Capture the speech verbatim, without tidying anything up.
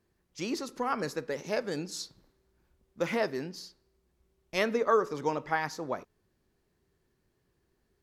Jesus promised that the heavens, the heavens and the earth is going to pass away.